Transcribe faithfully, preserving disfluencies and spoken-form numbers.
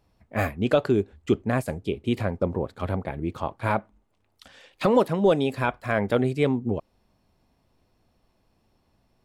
อ่านี่ก็คือจุดน่าสังเกตที่ทางตำรวจเขาทำการวิเคราะห์ครับทั้งหมดทั้งมวลนี้ครับทางเจ้าหน้าที่ตำรวจ